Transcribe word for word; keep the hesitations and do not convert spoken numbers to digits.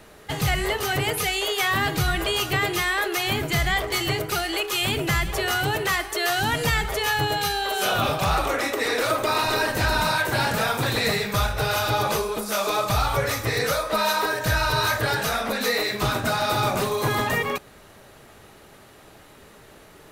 कल मोरे सैया गोंडी गाना में जरा दिल खोल के नाचो नाचो नाचो। सवा बावड़ी तेरो बाजा झमले माता हो, सवा बावड़ी तेरो बाजा झमले माता हो।